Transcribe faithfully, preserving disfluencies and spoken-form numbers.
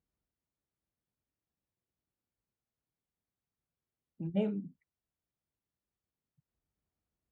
नहीं